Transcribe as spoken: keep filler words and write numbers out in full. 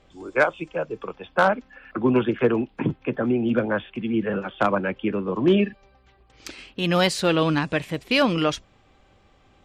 moi gráfica, de protestar. Algunos dijeron que también iban a escribir en la sábana quiero dormir. Y no es solo una percepción, los